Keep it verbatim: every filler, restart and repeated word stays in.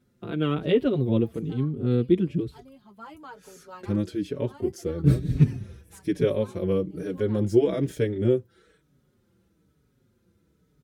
einer älteren Rolle von ihm, äh, Beetlejuice. Kann natürlich auch gut sein, ne? Es geht ja auch, aber wenn man so anfängt, ne?